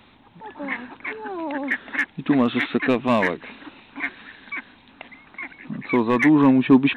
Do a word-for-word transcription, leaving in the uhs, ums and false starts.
I tu masz jeszcze kawałek. Co, za dużo musiałbyś